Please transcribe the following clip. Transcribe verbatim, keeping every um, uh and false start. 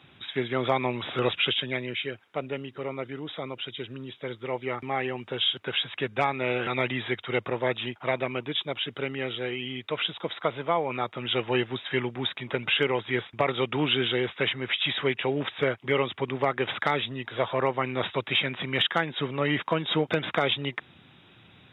związaną z rozprzestrzenianiem się pandemii koronawirusa. No przecież minister zdrowia mają też te wszystkie dane, analizy, które prowadzi Rada Medyczna przy premierze i to wszystko wskazywało na to, że w województwie lubuskim ten przyrost jest bardzo duży, że jesteśmy w ścisłej czołówce, biorąc pod uwagę wskaźnik zachorowań na sto tysięcy mieszkańców. No i w końcu ten wskaźnik